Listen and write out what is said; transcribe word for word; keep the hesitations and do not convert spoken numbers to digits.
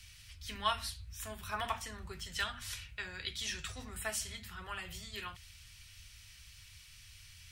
qui moi font vraiment partie de mon quotidien euh, et qui je trouve me facilitent vraiment la vie et